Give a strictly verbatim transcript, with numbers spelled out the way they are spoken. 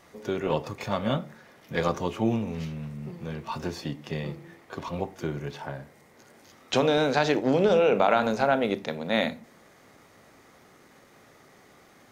것들을 어떻게 하면 내가 더 좋은 운을 받을 수 있게 그 방법들을 잘. 저는 사실 운을 말하는 사람이기 때문에